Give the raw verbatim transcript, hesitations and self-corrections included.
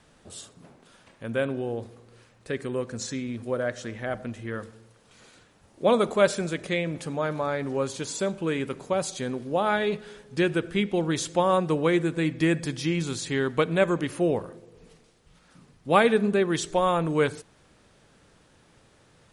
And then we'll take a look and see what actually happened here. One of the questions that came to my mind was just simply the question, why did the people respond the way that they did to Jesus here, but never before? Why didn't they respond with